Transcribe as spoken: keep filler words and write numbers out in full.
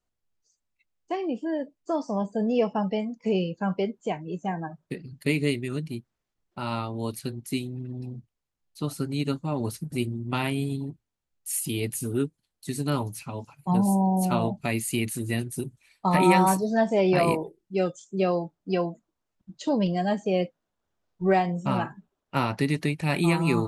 这样你是做什么生意？有方便可以方便讲一下吗？可可以可以，没问题啊。我曾经做生意的话，我曾经卖鞋子，就是那种潮牌的潮哦牌鞋子这样子。它一样哦，是，就是那些它也有有有有出名的那些 brand 是啊吗？啊，对对对，它一样有